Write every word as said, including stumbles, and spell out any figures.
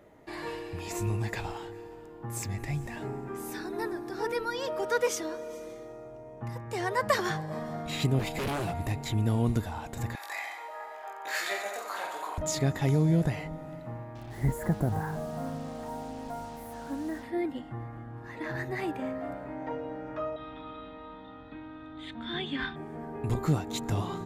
水の中は冷たいんだ。そんなのどうでもいいことでしょ。だってあなたは日の光を浴びた君の温度が温かくて、触れたとこから僕は血が通うようで嬉しかったんだ。そんな風に笑わないで。スカイア、僕はきっと